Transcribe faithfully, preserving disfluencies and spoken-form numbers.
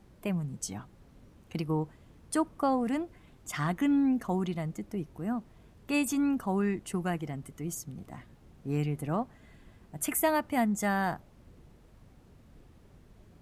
때문이지요. 그리고 쪽거울은 작은 거울이란 뜻도 있고요. 깨진 거울 조각이란 뜻도 있습니다. 예를 들어 책상 앞에 앉아